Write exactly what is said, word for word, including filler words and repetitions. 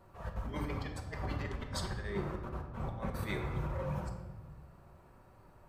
moving just like we did yesterday on the field.